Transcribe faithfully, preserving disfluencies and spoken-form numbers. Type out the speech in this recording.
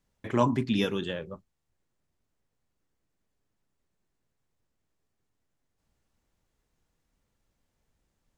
Backlog भी clear हो जाएगा।